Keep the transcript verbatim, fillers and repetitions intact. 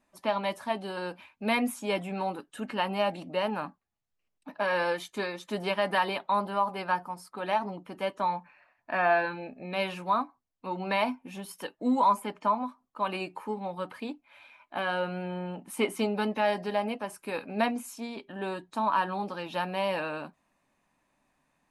te permettrait de même s'il y a du monde toute l'année à Big Ben, heu, je te je te dirais d'aller en dehors des vacances scolaires, donc peut-être en, heu, mai-juin, ou mai juste ou en septembre quand les cours ont repris. Hem, c'est c'est une bonne période de l'année parce que même si le temps à Londres est jamais, heu